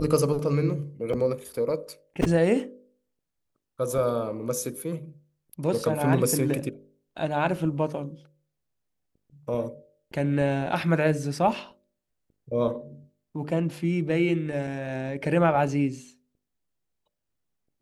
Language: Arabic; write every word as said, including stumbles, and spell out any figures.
كذا بطل منه من غير ما اقول لك اختيارات. كذا ايه؟ كذا ممثل فيه. بص وكان انا في عارف ممثلين ال... كتير. انا عارف البطل. اه. كان آه، احمد عز صح. اه. وكان في باين آه، كريم عبد العزيز.